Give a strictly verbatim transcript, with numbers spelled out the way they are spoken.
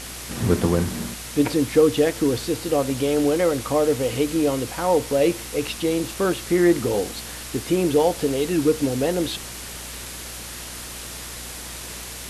with the win. Vincent Trocheck, who assisted on the game winner, and Carter Verhage on the power play exchanged first period goals. The teams alternated with momentum